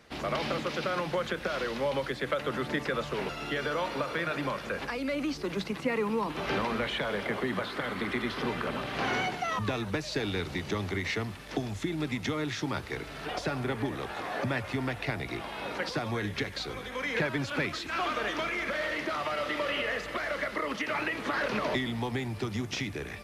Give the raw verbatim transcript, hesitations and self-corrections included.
La nostra società non può accettare un uomo che si è fatto giustizia da solo. Chiederò la pena di morte. Hai mai visto giustiziare un uomo? Non lasciare che quei bastardi ti distruggano. Dal bestseller di John Grisham, un film di Joel Schumacher, Sandra Bullock, Matthew McConaughey, Samuel Jackson, Kevin Spacey. Meritavano di morire e spero che brucino all'inferno! Il momento di uccidere.